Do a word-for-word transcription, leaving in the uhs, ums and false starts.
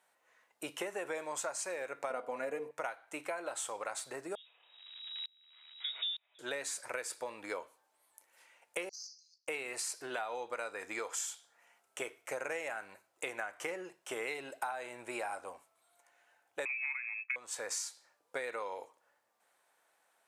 ¿Y qué debemos hacer para poner en práctica las obras de Dios? Les respondió: es, es la obra de Dios, que crean en aquel que Él ha enviado. Le dijo entonces: pero